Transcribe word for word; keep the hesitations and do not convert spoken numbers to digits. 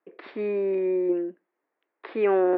qui, qui ont